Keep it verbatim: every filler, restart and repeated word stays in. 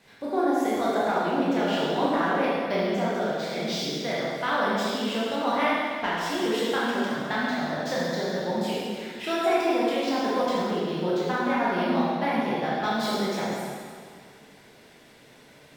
不过呢，随后遭到旅美教授翁达瑞，本名叫做陈时的发文质疑说，东宏安把新竹市棒球场当成了政争的工具，说在这个追杀的过程里，美国职棒大联盟扮演了帮凶的角色。